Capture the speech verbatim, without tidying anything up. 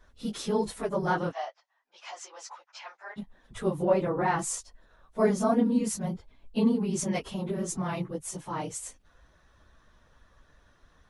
He killed for the love of it, because he was quick-tempered, to avoid arrest. For his own amusement, any reason that came to his mind would suffice.